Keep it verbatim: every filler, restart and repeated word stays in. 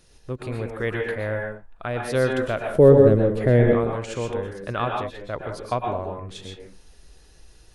Looking with greater care, I observed that four of them were carrying on their shoulders an object that was oblong in shape.